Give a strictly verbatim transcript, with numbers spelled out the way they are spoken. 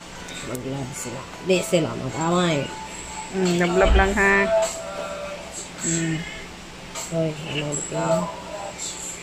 Maglab sila. Di sila mag-away. Hmm, lablab lang ha. Hmm. Hoy, ano ito?